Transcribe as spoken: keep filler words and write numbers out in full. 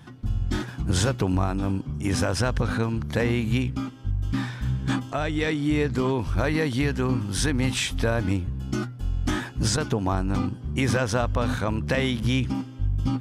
за туманом и за запахом тайги. А я еду, а я еду за мечтами, за туманом и за запахом тайги.